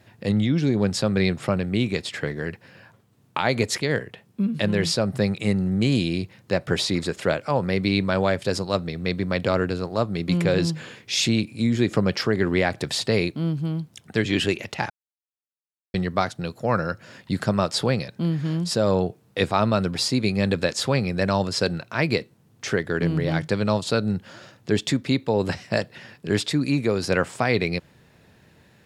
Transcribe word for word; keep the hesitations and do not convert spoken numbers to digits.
And usually when somebody in front of me gets triggered, I get scared. Mm-hmm. And there's something in me that perceives a threat. Oh, maybe my wife doesn't love me. Maybe my daughter doesn't love me because mm-hmm. she, usually from a triggered reactive state, mm-hmm. there's usually attack. In your box in a corner, you come out swinging. Mm-hmm. So if I'm on the receiving end of that swinging, then all of a sudden I get triggered and mm-hmm. reactive. And all of a sudden there's two people that, there's two egos that are fighting.